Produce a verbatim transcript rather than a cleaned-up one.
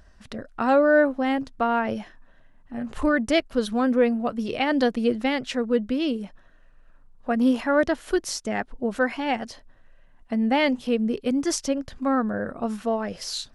After hour went by, and poor Dick was wondering what the end of the adventure would be, when he heard a footstep overhead, and then came the indistinct murmur of voice.